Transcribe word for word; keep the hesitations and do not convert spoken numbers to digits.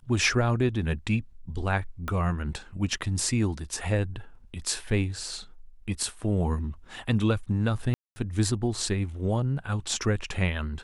was shrouded in a deep black garment which concealed its head, its face, its form, and left nothing but visible save one outstretched hand.